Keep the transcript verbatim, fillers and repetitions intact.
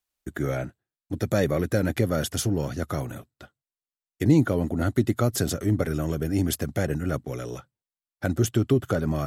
nykyään, mutta päivä oli täynnä keväistä suloa ja kauneutta. Ja niin kauan kun hän piti katsensa ympärillä olevien ihmisten päiden yläpuolella, hän pystyi tutkailemaan